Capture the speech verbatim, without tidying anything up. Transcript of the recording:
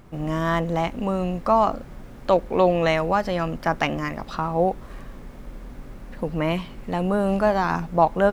งานและมึงก็ตกลงแล้วว่าจะยอมจะแต่งงานกับเขาถูกไหมแล้วมึงก็จะบอกเลิก